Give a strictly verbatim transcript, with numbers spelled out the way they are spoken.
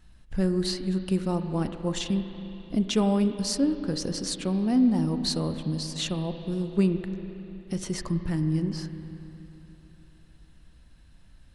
Suppose you give up whitewashing and join a circus as a strong man now, observed Mister Sharp with a wink at his companions.